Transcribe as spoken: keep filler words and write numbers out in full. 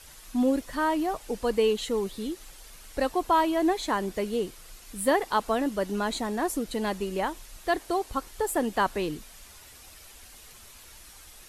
मूर्खाय उपदेशो हि प्रकोपाय न शांतये. जर आपण बदमाशांना सूचना दिल्या तर तो फक्त संतापेल.